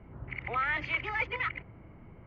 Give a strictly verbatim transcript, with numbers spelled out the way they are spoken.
One, two, if you like